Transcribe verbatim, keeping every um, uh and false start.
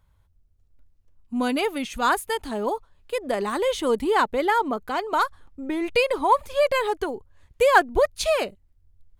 મને વિશ્વાસ ન થયો કે દલાલે શોધી આપેલા આ મકાનમાં બિલ્ટ ઇન હોમ થિયેટર હતું. તે અદ્ભુત છે!